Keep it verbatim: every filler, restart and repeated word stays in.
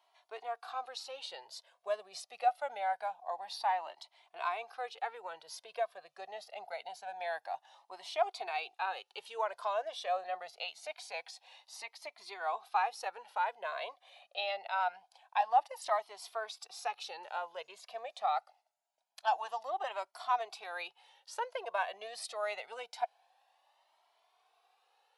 but in our conversations, whether we speak up for America or we're silent. And I encourage everyone to speak up for the goodness and greatness of America. With the show tonight, uh, if you want to call in the show, the number is eight six six, six six zero, five seven five nine. And um, I love to start this first section of Ladies Can We Talk uh, with a little bit of a commentary, something about a news story that really touched